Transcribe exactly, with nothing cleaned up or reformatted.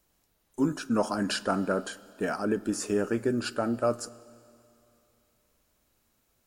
Und noch ein Standard, der alle bisherigen Standards